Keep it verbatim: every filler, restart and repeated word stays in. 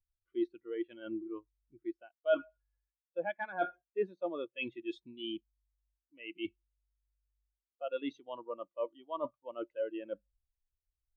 increase the duration, and we'll increase that. But they kind of have, this is some of the things you just need, maybe. But at least you want to run a you want to run a Clarity and a